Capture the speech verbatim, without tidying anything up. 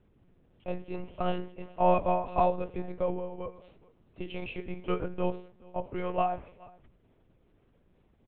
Sensing signs in art are how the physical world works, teaching shooting through the doors of real life.